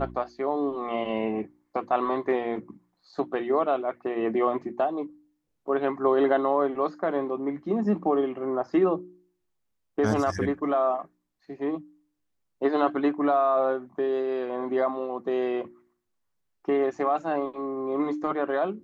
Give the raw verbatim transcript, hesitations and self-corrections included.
actuación eh, totalmente superior a la que dio en Titanic. Por ejemplo, él ganó el Oscar en dos mil quince por El Renacido, que es ah, una sí, película, sí, sí, es una película de, digamos, de que se basa en, en una historia real.